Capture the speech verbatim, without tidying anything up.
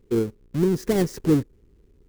non sta ascoltando